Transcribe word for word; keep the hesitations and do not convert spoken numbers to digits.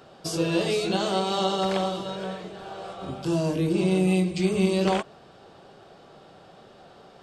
سينا قريب جيران